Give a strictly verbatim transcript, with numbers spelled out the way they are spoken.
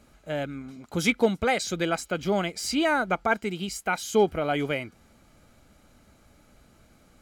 ehm, così complesso della stagione, sia da parte di chi sta sopra la Juventus,